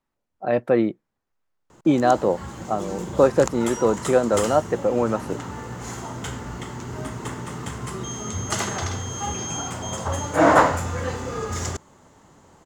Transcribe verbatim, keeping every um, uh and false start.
あ、やっぱりいいなと、あの、こういう人たちにいると違うんだろうなってやっぱり思います。